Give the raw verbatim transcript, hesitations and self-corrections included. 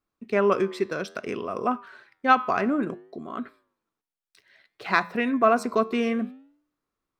kello yksitoista illalla ja painuin nukkumaan. Catherine palasi kotiin